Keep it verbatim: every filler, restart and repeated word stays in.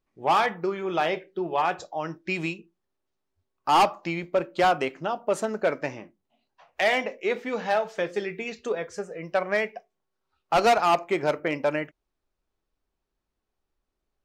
What do you like to watch on T V? आप TV पर क्या देखना पसंद करते हैं? And if you have facilities to access internet, अगर आपके घर पे इंटरनेट